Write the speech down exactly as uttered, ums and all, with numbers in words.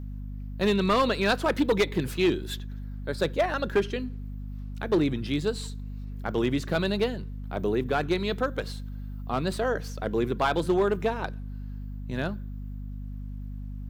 And in the moment, you know, that's why people get confused. It's like, yeah, I'm a Christian. I believe in Jesus. I believe he's coming again. I believe God gave me a purpose on this earth. I believe the Bible's the Word of God. You know?